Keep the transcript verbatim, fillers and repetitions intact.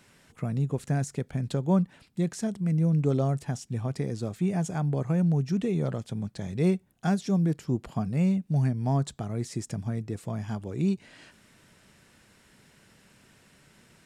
اوکراینی گفته است که پنتاگون صد میلیون دلار تسلیحات اضافی از انبارهای موجود ایالات متحده از جمله توپخانه، مهمات برای سیستم‌های دفاع هوایی